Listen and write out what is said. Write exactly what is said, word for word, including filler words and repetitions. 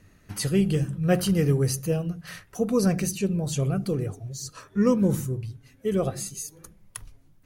Trig, matinée de western, propose un questionnement sur l'intolérance, l'homophobie et le racisme.